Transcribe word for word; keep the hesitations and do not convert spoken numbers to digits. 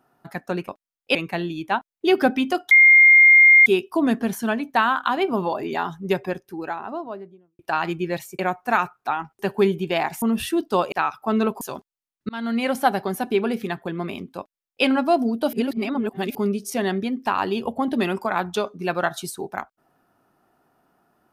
cattolica era incallita, lì ho capito che come personalità avevo voglia di apertura, avevo voglia di novità, di diversità, ero attratta da quel diverso, conosciuto quando lo conosco, ma non ero stata consapevole fino a quel momento e non avevo avuto le condizioni ambientali o quantomeno il coraggio di lavorarci sopra.